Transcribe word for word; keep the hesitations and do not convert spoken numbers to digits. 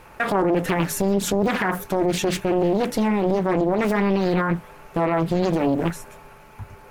قابل تحسین صعود هفتاد و شش پله‌ای تیم ملی والیبال زنان ایران در رنکینگ جدید است.